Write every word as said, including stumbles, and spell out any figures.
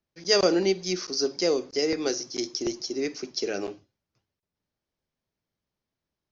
by'abantu n'ibyifuzo byabo byari bimaze igihe kirekire bipfukiranwa